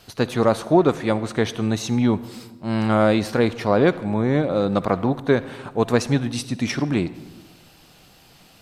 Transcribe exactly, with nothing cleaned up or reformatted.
статью расходов, я могу сказать, что на семью из троих человек мы на продукты от восьми до десяти тысяч рублей